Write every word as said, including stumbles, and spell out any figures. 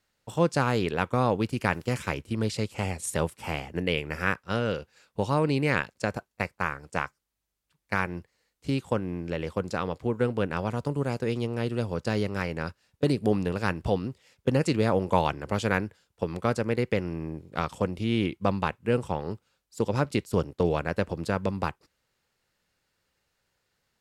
เข้าใจแล้วก็วิธีการแก้ไขที่ไม่ใช่แค่ self care นั่นเองนะฮะเออหัวข้อวันนี้เนี่ยจะแตกต่างจากการที่คนหลายๆคนจะเอามาพูดเรื่องเบิร์นเอาท์ว่าเราต้องดูแลตัวเองยังไงดูแลหัวใจยังไงนะเป็นอีกมุมหนึ่งแล้วกันผมเป็นนักจิตวิทยาองค์กรนะเพราะฉะนั้นผมก็จะไม่ได้เป็นคนที่บำบัดเรื่องของสุขภาพจิตส่วนตัวนะแต่ผมจะบำบัด